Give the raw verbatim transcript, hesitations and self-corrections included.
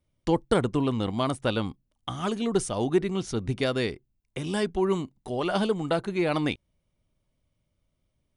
തൊട്ടടുത്തുള്ള നിർമ്മാണ സ്ഥലം ആളുകളുടെ സൗകര്യങ്ങൾ ശ്രദ്ധിക്കാതെ എല്ലായ്പ്പോഴും കോലാഹലമുണ്ടാക്കുകയാണെന്നേ.